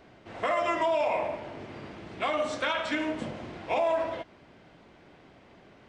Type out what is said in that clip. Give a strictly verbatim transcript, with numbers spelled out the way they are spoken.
Furthermore, no statute or